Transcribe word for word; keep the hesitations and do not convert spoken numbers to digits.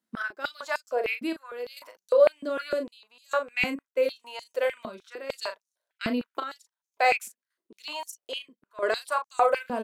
म्हाका म्हज्या खरेदी वळेरेंत दोन नळयो निव्हिया मेन तेल नियंत्रण मॉइस्चरायझर आनी पांच पॅक्स ग्रीन्झ इन गोडाचो पावडर घालपाक